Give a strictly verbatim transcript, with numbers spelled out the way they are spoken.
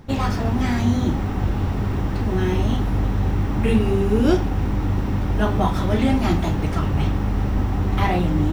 เวลาเขาไงถูกไหมหรือลองบอกเขาว่าเลื่อนงานแต่งไปก่อนไหมอะไรอย่างนี้